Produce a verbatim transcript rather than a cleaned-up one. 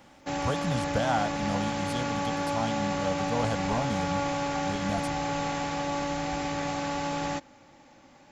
breaking his bat, you know, he was able to get the time, uh, the go-ahead run in.